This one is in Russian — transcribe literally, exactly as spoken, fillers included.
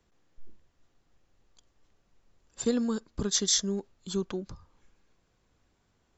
фильмы про чечню ютуб